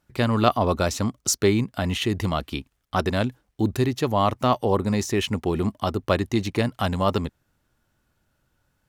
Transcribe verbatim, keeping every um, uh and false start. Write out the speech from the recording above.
ക്കാനുള്ള അവകാശം സ്പെയിൻ അനിഷേധ്യമാക്കി, അതിനാൽ ഉദ്ധരിച്ച വാർത്താ ഓർഗനൈസേഷന് പോലും അത് പരിത്യജിക്കാൻ അനുവാദമില്ല.